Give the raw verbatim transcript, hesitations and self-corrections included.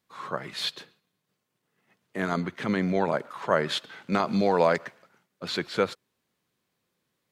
Christ. And I'm becoming more like Christ, not more like a successful